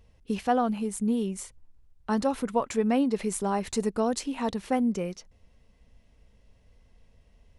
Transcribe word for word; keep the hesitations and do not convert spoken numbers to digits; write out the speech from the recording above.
He fell on his knees and offered what remained of his life to the God he had offended.